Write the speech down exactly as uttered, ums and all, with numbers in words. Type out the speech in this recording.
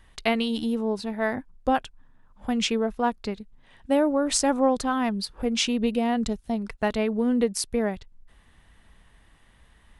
any evil to her, but, when she reflected, there were several times when she began to think that a wounded spirit